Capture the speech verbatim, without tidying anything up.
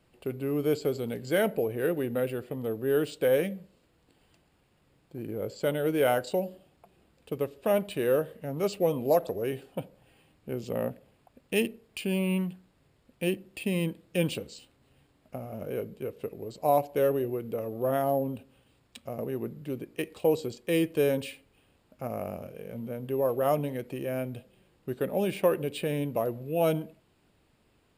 To do this as an example here, we measure from the rear stay, the uh, center of the axle, to the front here, and this one, luckily, is uh, eighteen, eighteen inches. Uh, if it was off there, we would uh, round, uh, we would do the eight, closest eighth inch, uh, and then do our rounding at the end. We can only shorten the chain by one